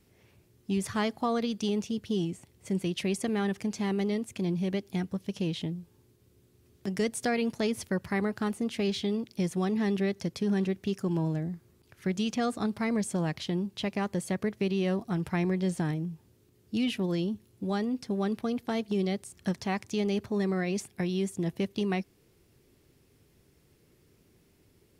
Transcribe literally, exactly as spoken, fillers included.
Use high-quality D N T Ps since a trace amount of contaminants can inhibit amplification. A good starting place for primer concentration is one hundred to two hundred picomolar. For details on primer selection, check out the separate video on primer design. Usually, one to one point five units of Taq D N A polymerase are used in a fifty micron